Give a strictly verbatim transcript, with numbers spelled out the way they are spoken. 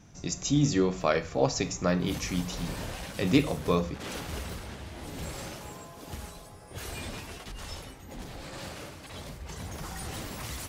is T zero five four six nine eight three T, and date of birth